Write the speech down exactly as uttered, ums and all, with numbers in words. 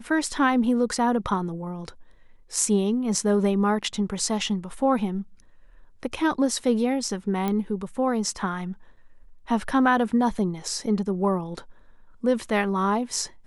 First time he looks out upon the world, seeing, as though they marched in procession before him, the countless figures of men who before his time have come out of nothingness into the world, lived their lives,